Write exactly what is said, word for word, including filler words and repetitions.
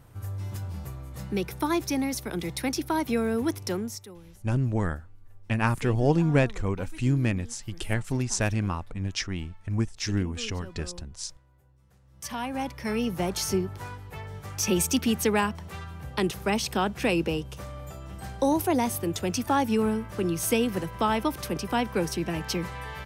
Make five dinners for under twenty-five euro with Dunnes Stores. None were, and after holding Redcoat a few minutes, he carefully set him up in a tree and withdrew a short distance. Thai red curry veg soup, tasty pizza wrap, and fresh cod tray bake. All for less than twenty-five euro when you save with a five off twenty-five grocery voucher.